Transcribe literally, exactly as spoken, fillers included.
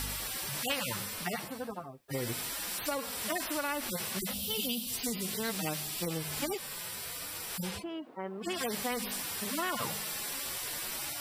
And back to the dog, baby. So that's what I think. The key to the earbud is this. The key and leaving says, wow.